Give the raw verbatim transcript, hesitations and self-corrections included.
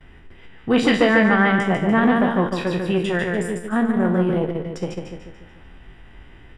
We should bear in mind that none of the hopes for the future is unrelated to